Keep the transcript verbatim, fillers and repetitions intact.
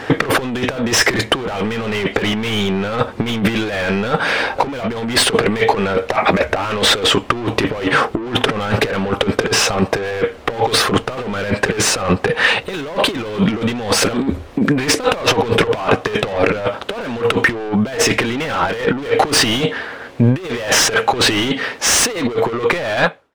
profondità di scrittura, almeno nei, per i main, main villain, come l'abbiamo visto per me con vabbè, Thanos su tutti, poi Ultron anche era molto interessante, poco sfruttato ma era interessante, e Loki lo, lo dimostra rispetto alla sua controparte Thor. Thor è molto più basic, lineare, lui è così, deve essere così, segue quello che è